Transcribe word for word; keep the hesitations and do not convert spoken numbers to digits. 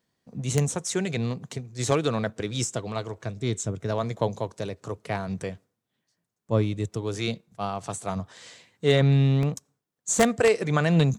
di sensazione che, non- che di solito non è prevista, come la croccantezza, perché da quando in qua un cocktail è croccante, poi detto così fa, fa strano. Ehm, sempre rimanendo in